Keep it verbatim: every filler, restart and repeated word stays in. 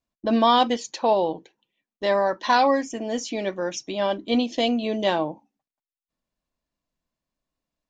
The mob is told, "There are powers in this universe beyond anything you know".